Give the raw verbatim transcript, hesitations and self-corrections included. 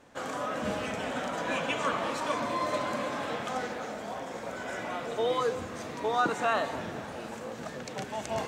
Pull, pull on his head.